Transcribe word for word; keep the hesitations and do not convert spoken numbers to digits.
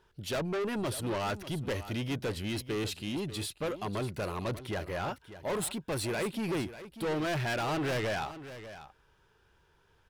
جب میں نے مصنوعات کی بہتری کی تجویز پیش کی جس پر عمل درآمد کیا گیا اور اس کی پذیرائی کی گئی تو میں حیران رہ گیا۔